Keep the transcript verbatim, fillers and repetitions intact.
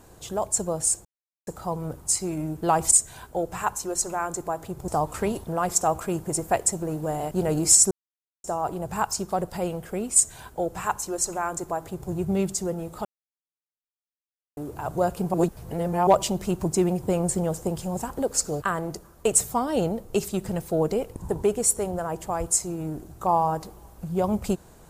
Lots of us succumb to life's, or perhaps you are surrounded by people. Lifestyle creep. Lifestyle creep is effectively where, you know, you start, you know, perhaps you've got a pay increase, or perhaps you are surrounded by people, you've moved to a new country, uh, working, and then watching people doing things and you're thinking, oh, that looks good. And it's fine if you can afford it. The biggest thing that I try to guard young people